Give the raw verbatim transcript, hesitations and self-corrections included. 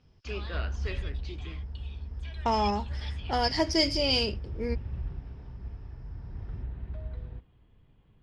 这个岁数之间。哦，呃，他最近嗯。